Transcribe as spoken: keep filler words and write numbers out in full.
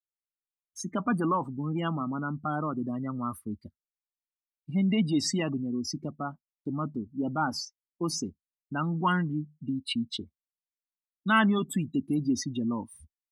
Osikapa jollof bụ nri ama ama na mpaghara ọdịda anyanwụ Afrịka. Ihe ndị e ji esi ya gụnyere osikapa, tomato, yabasị, ose na ngwa nri dị iche iche. Naanị otu ite ka e ji esi jollof.